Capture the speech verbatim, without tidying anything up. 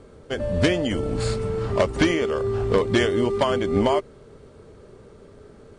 Venues, a theater, uh, there you'll find it in modern